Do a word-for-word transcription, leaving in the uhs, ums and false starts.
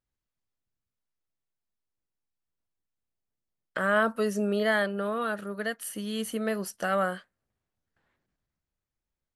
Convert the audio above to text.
Ah, pues mira, no, a Rugrats sí, sí me gustaba.